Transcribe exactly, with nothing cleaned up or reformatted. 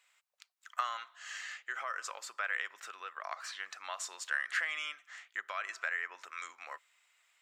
Um, your heart is also better able to deliver oxygen to muscles during training. Your body is better able to move more